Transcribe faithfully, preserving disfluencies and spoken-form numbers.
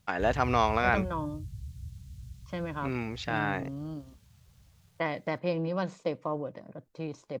หมายและทำนองแล้แวกัน ล้วทำนอง ใช่ไหมคอรืับ? ม ใชอื่ ม แต่ แต่เพลงนี้มัน Straightforward อะ กับที่ สเต็ป